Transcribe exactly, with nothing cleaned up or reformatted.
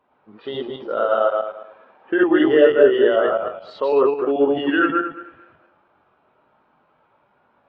feed. Uh, here we have a uh, solar pool heater.